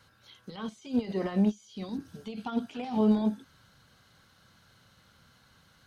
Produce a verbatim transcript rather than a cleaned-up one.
L'insigne de la mission dépeint clairement